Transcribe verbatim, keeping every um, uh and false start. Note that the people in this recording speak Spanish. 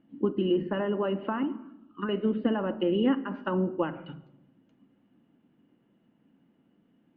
Utilizar el Wi-Fi reduce la batería hasta un cuarto.